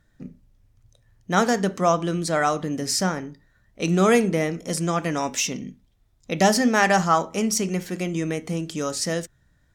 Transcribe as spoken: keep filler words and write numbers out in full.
Now that the problems are out in the sun, ignoring them is not an option. It doesn't matter how insignificant you may think yourself,